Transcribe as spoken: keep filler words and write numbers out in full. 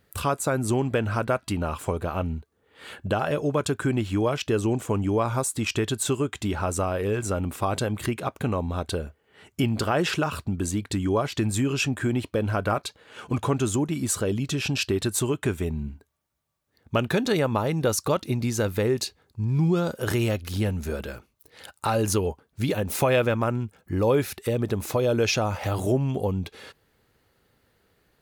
trat sein Sohn Ben-Hadad die Nachfolge an. Da eroberte König Joasch, der Sohn von Joahas, die Städte zurück, die Hazael seinem Vater im Krieg abgenommen hatte. In drei Schlachten besiegte Joasch den syrischen König Ben-Hadad und konnte so die israelitischen Städte zurückgewinnen. Man könnte ja meinen, dass Gott in dieser Welt nur reagieren würde. Also, wie ein Feuerwehrmann läuft er mit dem Feuerlöscher herum und